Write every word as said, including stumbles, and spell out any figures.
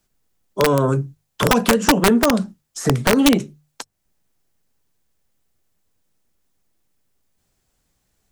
En trois quatre jours, même pas. C'est une dinguerie.